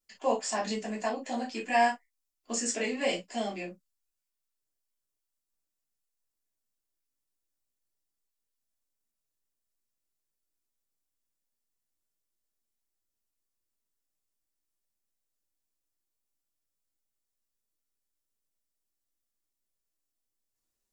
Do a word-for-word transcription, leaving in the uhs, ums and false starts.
pouco, sabe? A gente também tá lutando aqui pra conseguir sobreviver. Câmbio.